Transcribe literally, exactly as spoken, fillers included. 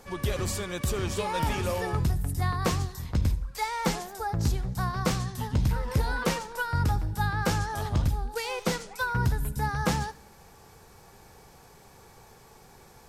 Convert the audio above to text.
With ghetto senators on the D-Lo. That's what you are. Coming from afar, uh-huh. Reaching for the stars.